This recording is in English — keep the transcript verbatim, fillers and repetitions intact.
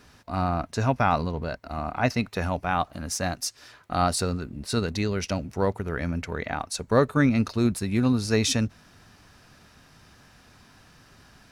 uh, to help out a little bit. Uh, I think to help out in a sense, uh, so that so that dealers don't broker their inventory out. So brokering includes the utilization